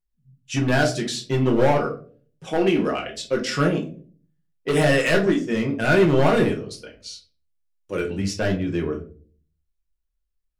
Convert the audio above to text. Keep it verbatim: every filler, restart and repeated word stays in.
gymnastics in the water, pony rides, a train. It had everything, and I didn't even want any of those things. But at least I knew they were